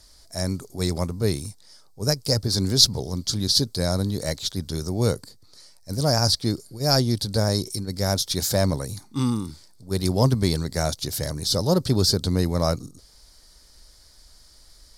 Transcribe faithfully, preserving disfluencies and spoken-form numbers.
and where you want to be, well, that gap is invisible until you sit down and you actually do the work. And then I ask you, where are you today in regards to your family? Mm. Where do you want to be in regards to your family? So a lot of people said to me when I